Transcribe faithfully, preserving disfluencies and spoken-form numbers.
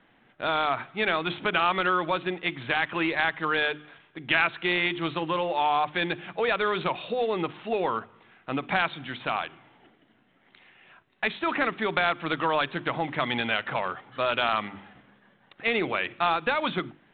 Uh, you know, the speedometer wasn't exactly accurate. The gas gauge was a little off. And, oh, yeah, there was a hole in the floor on the passenger side. I still kind of feel bad for the girl I took to homecoming in that car. But um, anyway, uh, that was a